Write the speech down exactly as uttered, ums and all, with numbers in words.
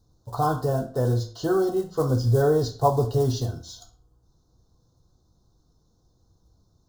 content that is curated from its various publications.